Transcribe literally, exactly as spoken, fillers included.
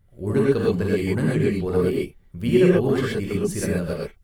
ஒழுக்க முதலிய குணங்களில் போலவே வீர பௌருஷத்திலும் சிறந்தவர்.